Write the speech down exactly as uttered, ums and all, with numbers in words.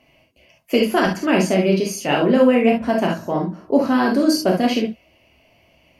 Fil-fatt Marsa rreġistraw l-ewwel rebħa tagħhom u ħadu sebgħatax-il